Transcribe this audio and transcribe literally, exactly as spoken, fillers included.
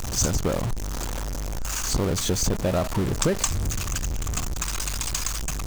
as well. So let's just set that up really quick.